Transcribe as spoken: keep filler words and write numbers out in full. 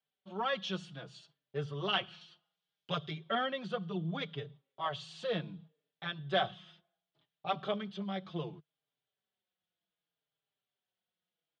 righteousness is life, but the earnings of the wicked are sin and death. I'm coming to my close.